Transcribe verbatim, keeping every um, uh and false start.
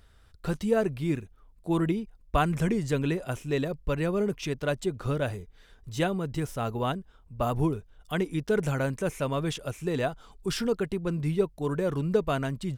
खथियार गिर कोरडी पानझडी जंगले असलेल्या पर्यावरण क्षेत्राचे घर आहे, ज्यामध्ये सागवान, बाभूळ आणि इतर झाडांचा समावेश असलेल्या उष्णकटिबंधीय कोरड्या रुंद पानांची